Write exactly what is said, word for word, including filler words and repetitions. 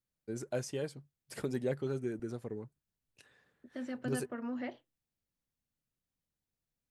Entonces hacía eso, conseguía cosas de, de esa forma. ¿Te hacía No pasar sé, por mujer?